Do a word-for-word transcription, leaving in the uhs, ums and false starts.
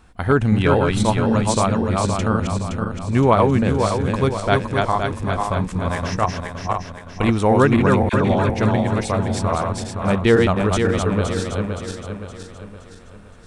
I heard him yell like something right side of his turn. Knew I would knew I would click back to copy from my friend from the next shop. But he was already running along, jumping in my side, and I dared not risk his